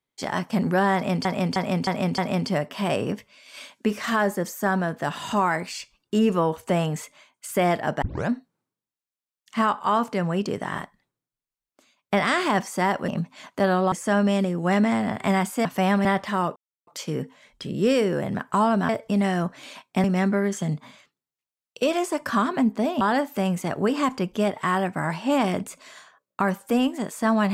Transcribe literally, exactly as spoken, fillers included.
can run into, into, into, into, into a cave because of some of the harsh, evil things said about him. How often we do that. And I have sat with him that a lot, so many women, and I sit with my family, and I talk to, to you and all of my, you know, and members, and it is a common thing. A lot of things that we have to get out of our heads are things that someone